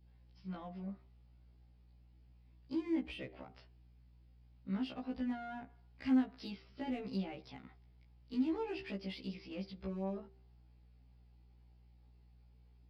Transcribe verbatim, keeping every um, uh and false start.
Znowu. Inny przykład. Masz ochotę na kanapki z serem i jajkiem. I nie możesz przecież ich zjeść, bo